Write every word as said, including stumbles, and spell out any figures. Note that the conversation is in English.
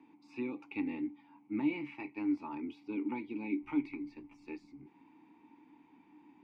Serotonin may affect enzymes that regulate protein synthesis.